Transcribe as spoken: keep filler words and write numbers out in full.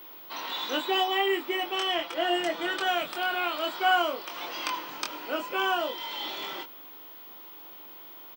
Let's go, ladies, get back. Right here, get back, shut out, let's go. Let's go.